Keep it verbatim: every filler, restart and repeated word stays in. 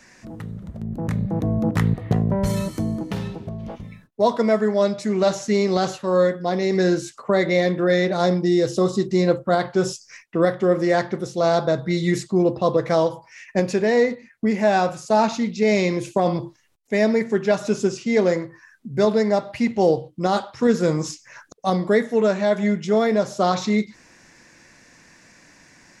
Welcome everyone to Less Seen, Less Heard. My name is Craig Andrade. I'm the Associate Dean of Practice, Director of the Activist Lab at B U School of Public Health. And today we have Sashi James from Family for Justice's Healing, Building Up People, Not Prisons. I'm grateful to have you join us, Sashi.